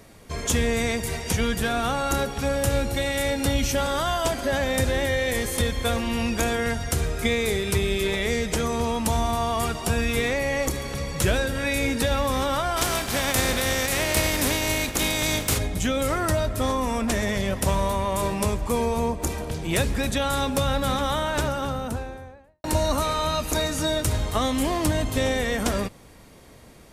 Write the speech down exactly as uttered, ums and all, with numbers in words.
शुजाअत के निशान ठहरे सितमगर के लिए जो मौत ये जर्री जवान ठहरे। इन्हीं की जुर्रतों ने कौम को यकजा बनाया है। मुहाफिज अमन के हम